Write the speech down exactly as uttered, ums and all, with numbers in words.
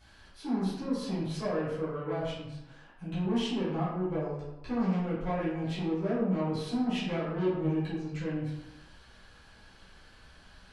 Sue still seemed sorry for her rations, and to wish she had not rebelled, telling him at parting that she would let him know as soon as she got readmitted to the training